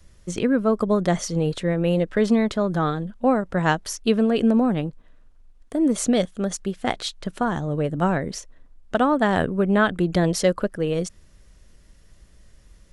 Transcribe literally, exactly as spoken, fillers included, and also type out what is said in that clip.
his irrevocable destiny to remain a prisoner till dawn, or perhaps even late in the morning. Then the smith must be fetched to file away the bars. But all that would not be done so quickly as